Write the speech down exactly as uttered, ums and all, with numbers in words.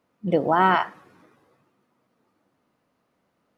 หรือว่า